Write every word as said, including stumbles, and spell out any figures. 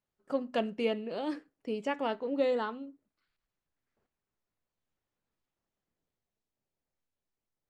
không cần tiền nữa thì chắc là cũng ghê lắm.